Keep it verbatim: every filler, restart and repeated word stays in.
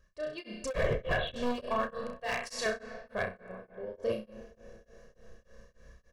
"Don't you dare touch me, Arnold Baxter!" cried Mark boldly.